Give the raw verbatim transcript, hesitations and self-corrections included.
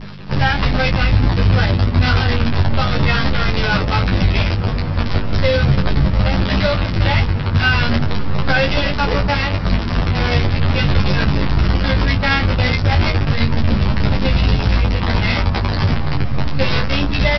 That's the road opens to play. Not only follow down throwing you out of the vehicle. So, that's the drill for today. Um, probably do it a couple of times. And we can get to you know, two or three times in thirty seconds. And continue to use it from there. So, thank you guys.